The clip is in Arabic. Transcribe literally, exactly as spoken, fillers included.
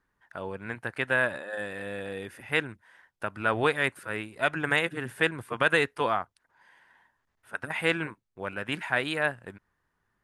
او ان انت كده آه، في حلم. طب لو وقعت في قبل ما يقفل الفيلم فبدأت تقع، فده حلم ولا دي الحقيقة؟